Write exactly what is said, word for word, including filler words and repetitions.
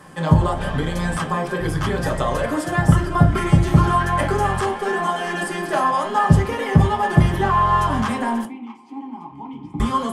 Yine ulan benim en spike'da gözüküyor çatalı. Koşarak sıkmak birinci kural. Ekodan toplarım alayını siftah. Ondan çekerim bulamadım illa. Neden?